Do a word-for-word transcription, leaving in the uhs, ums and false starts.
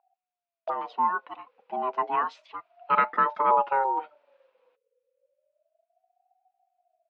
Dalle sue opere, Pineta di Ostia e Raccolta delle canne.